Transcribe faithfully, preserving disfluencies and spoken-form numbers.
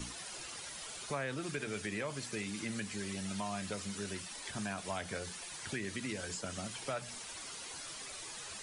play a little bit of a video. Obviously, imagery in the mind doesn't really come out like a clear video so much, but